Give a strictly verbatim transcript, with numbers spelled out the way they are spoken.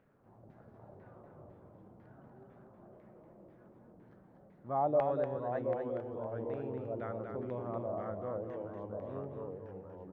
وعلى آله الطيبين الطاهرين لعنة الله على أعدائهم أجمعين.